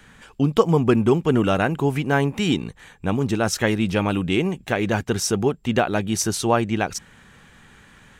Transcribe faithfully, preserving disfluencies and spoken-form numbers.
untuk membendung penularan covid sembilan belas. Namun jelas Khairi Jamaluddin, kaedah tersebut tidak lagi sesuai dilaksanakan.